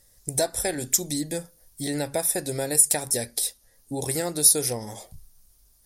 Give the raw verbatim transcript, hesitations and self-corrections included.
D'après le Toubib, il n'a pas fait de malaise cardiaque, ou rien de ce genre.